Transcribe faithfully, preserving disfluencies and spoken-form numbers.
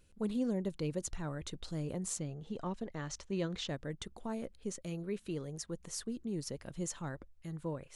When he learned of David's power to play and sing, he often asked the young shepherd to quiet his angry feelings with the sweet music of his harp and voice.